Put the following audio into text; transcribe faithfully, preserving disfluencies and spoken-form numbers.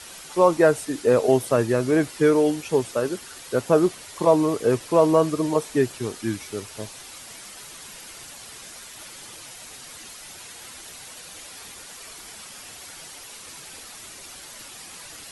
kural gelsi e, olsaydı, yani böyle bir teori olmuş olsaydı, ya tabii kural, e, kurallandırılması gerekiyor diye düşünüyorum.